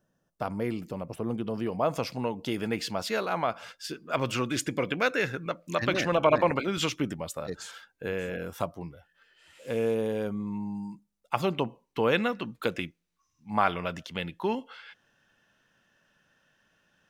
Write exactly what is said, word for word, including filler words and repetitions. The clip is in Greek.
τα mail των αποστολών και των δύο ομάδων. Θα σου πούνε: OK, δεν έχει σημασία, αλλά άμα από τους ρωτήσεις τι προτιμάτε, να, να ε, παίξουμε ναι, ένα παραπάνω ναι, παιχνίδι στο σπίτι μας, θα, ε, θα πούνε. Ε, αυτό είναι το, το ένα, το, κάτι μάλλον αντικειμενικό.